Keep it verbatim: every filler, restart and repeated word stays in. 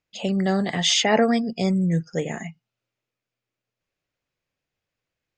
became known as shadowing in nuclei.